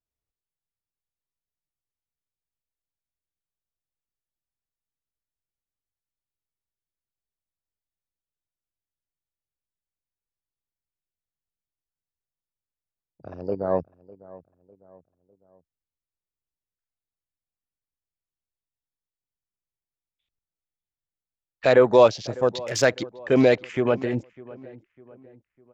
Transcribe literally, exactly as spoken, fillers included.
Ah, legal. Cara, eu gosto. Essa foto, essa aqui, câmera que filma trinta.